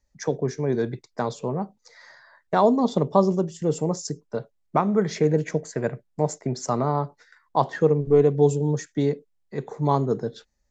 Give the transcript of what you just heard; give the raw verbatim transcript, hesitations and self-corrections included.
çok hoşuma gidiyor bittikten sonra. Ya ondan sonra puzzle'da bir süre sonra sıktı. Ben böyle şeyleri çok severim. Nasıl diyeyim sana? Atıyorum böyle bozulmuş bir e, kumandadır.